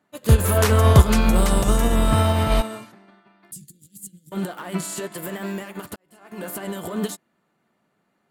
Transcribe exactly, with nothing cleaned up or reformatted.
hätte verloren war. Runde eins Schritte, wenn er merkt, macht drei Tagen, dass eine Runde